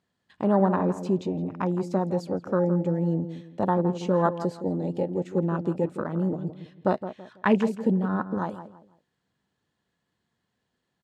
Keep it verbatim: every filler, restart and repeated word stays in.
I know when I was teaching, I used to have this recurring dream that I would show up to school naked, which would not be good for anyone. But I just could not, like,